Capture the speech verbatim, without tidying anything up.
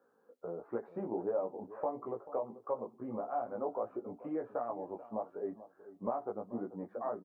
uh, flexibel, ja, ontvankelijk, kan, kan dat prima aan. En ook als je een keer s'avonds of 's nachts eet, maakt het natuurlijk niks uit.